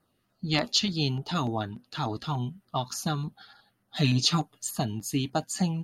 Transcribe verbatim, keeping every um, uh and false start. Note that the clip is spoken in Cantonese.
若出現頭暈、頭痛、噁心、氣促、神志不清